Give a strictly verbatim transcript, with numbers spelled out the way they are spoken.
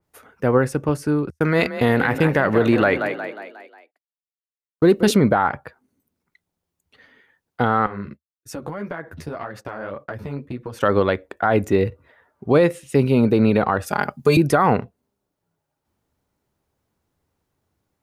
that we're supposed to submit, and I think that really like really pushed me back. Um, so going back to the art style, I think people struggle like I did with thinking they need an art style, but you don't.